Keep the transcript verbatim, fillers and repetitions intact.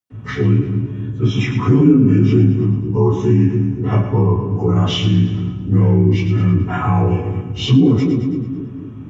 Actually, this is really amazing, earthy, pepper, grassy nose, and how similar to